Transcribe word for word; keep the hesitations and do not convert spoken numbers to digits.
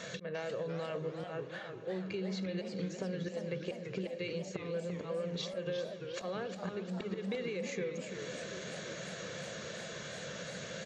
gelişmeler, onlar bunlar, o gelişmelerin insan üzerindeki etkileri, insanların davranışları falan hani birebir yaşıyoruz.